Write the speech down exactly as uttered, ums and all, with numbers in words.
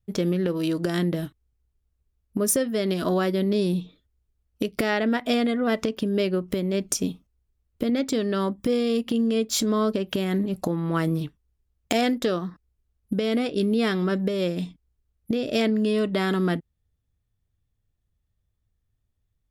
me lobo Uganda. Museveni owacho ni i kare ma en rwatte ki mego Peneti, Peneti onongo pe ki ngec mo keken i kom mwanyi. Ento bene i niang maber ni en ngeo dano ma